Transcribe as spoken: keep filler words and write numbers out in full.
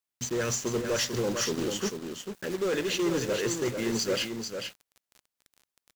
kimseye hastalığı bulaştırmamış oluyorsun. Hani böyle bir şeyimiz var, esnekliğimiz var.